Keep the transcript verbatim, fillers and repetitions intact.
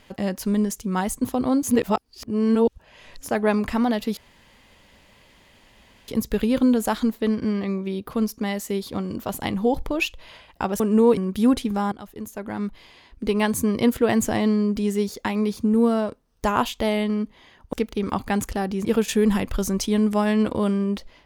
äh, zumindest die meisten von uns. Instagram kann man natürlich inspirierende Sachen finden, irgendwie kunstmäßig und was einen hochpusht, aber es ist nur in Beauty-Wahn auf Instagram mit den ganzen InfluencerInnen, die sich eigentlich nur darstellen. Es gibt eben auch ganz klar, die ihre Schönheit präsentieren wollen und